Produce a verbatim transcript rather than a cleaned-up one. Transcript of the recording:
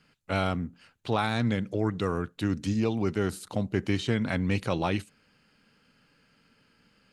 um, plan in order to deal with this competition and make a life